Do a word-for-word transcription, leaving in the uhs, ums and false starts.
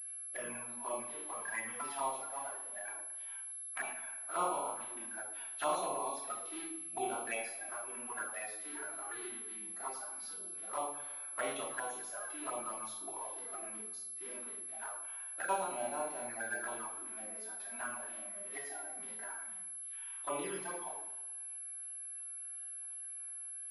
เป็นคนที่คนไทยไม่ค่อยชอบสักเท่าไหร่นะครับก็บอกนิดนึงครับจอร์จ โซรอสกับที่บูดาเปสต์นะครับเมืองบูดาเปสต์ที่ฮังการีในปีหนึ่งพันเก้าร้อยสามสิบแล้วก็ไปจบการศึกษาที่ London School of Economics ที่อังกฤษนะครับแล้วก็ทำงานด้านการเงินและการลงทุนในบริษัทชั้นนำในประเทศสหรัฐอเมริกาคนนี้เป็นเจ้าของ